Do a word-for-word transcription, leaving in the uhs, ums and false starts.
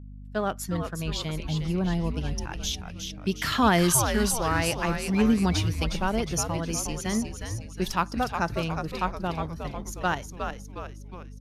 fill out some information, and you and I will be in touch. Because here's why I really want you to think about it this holiday season. We've talked about cuffing, we've talked about all the things, but